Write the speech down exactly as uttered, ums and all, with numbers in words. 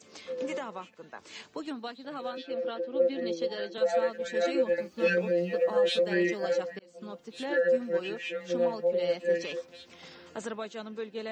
İndi hava haqqında. Bugün Bakıda havanın temperaturu bir neçə dərəcə aşağı düşəcək, otuz dörd otuz altı dərəcə olacaq. Sinoptiklər gün boyu şimal küləyi əsəcək. Azərbaycanın bölgələri